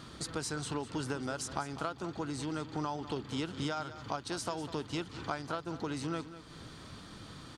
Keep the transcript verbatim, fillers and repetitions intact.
pe sensul opus de mers, a intrat în coliziune cu un autotir, iar acest autotir a intrat în coliziune